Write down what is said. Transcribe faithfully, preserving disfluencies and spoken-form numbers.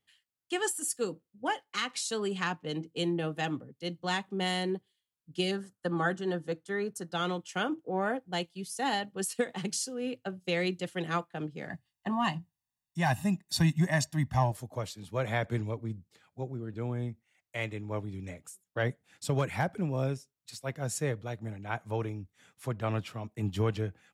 Give us the scoop. What actually happened in November? Did Black men give the margin of victory to Donald Trump? Or, like you said, was there actually a very different outcome here? And why? Yeah, I think, so you asked three powerful questions. What happened, what we what we were doing, and then what we do next, right? So what happened was, just like I said, Black men are not voting for Donald Trump in Georgia